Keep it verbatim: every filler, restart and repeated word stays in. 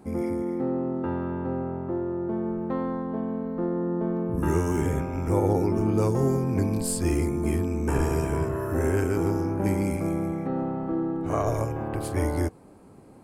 Rowing all alone and singing merrily, hard to figure